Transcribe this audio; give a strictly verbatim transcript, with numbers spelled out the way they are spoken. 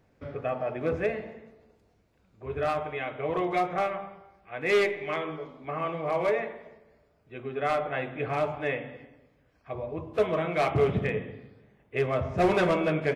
રક્તદાતા દિવસે ગુજરાતની આ ગૌરવ ગાથા અનેક મહાનુભાવોએ જે ગુજરાતના ઇતિહાસને આવા ઉત્તમ રંગ આપ્યો છે એવા સૌને વંદન કરી